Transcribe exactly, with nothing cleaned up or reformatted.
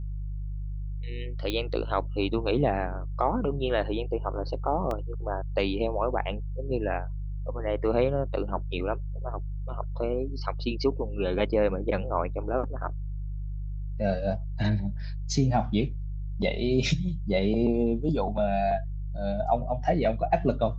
Ừm, thời gian tự học thì tôi nghĩ là có, đương nhiên là thời gian tự học là sẽ có rồi, nhưng mà tùy theo mỗi bạn. Giống như là ở bên đây tôi thấy nó tự học nhiều lắm, nó học nó học thế, học xuyên suốt luôn, rồi ra chơi mà vẫn ngồi trong lớp nó học. Trời ơi. Siêng học dữ vậy. Vậy ví dụ mà ờ, ông ông thấy vậy ông có áp lực không?